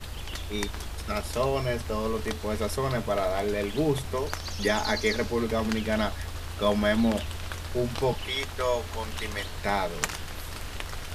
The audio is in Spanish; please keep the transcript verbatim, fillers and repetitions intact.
y sazones, todos los tipos de sazones para darle el gusto. Ya aquí en República Dominicana comemos un poquito condimentado.